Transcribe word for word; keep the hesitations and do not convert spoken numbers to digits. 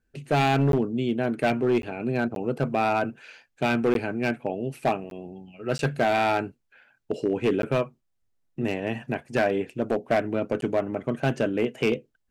การนู่นนี่นั่นการบริหารงานของรัฐบาลการบริหารงานของฝั่งราชการโอ้โหเห็นแล้วก็แหมหนักใจระบบการเมืองปัจจุบันมันค่อนข้างจะเละเทะ